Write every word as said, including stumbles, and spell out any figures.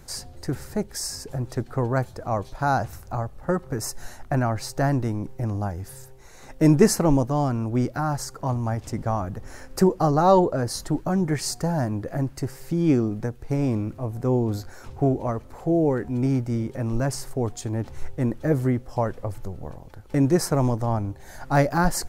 to fix and to correct our path, our purpose, and our standing in life. In this Ramadan, we ask Almighty God to allow us to understand and to feel the pain of those who are poor, needy, and less fortunate in every part of the world. In this Ramadan, I ask